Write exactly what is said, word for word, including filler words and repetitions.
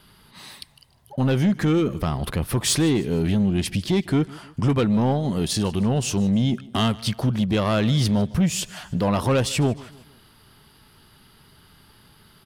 On a vu que, enfin en tout cas Foxley euh, vient nous l'expliquer, que globalement euh, ces ordonnances ont mis un petit coup de libéralisme en plus dans la relation